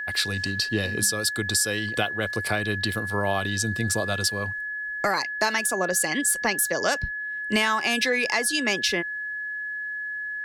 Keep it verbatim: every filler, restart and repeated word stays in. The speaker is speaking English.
Actually did, yeah. So it's good to see that replicated, different varieties and things like that as well. All right, that makes a lot of sense. Thanks, Philip. Now, Andrew, as you mentioned,